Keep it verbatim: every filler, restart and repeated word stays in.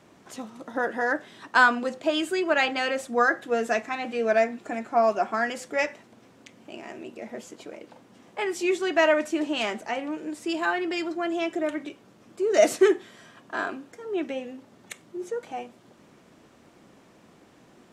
to hurt her. Um, with Paisley, what I noticed worked was I kind of do what I'm going to call the harness grip. Hang on, let me get her situated. And it's usually better with two hands. I don't see how anybody with one hand could ever do, do this. um, come here, baby. It's okay.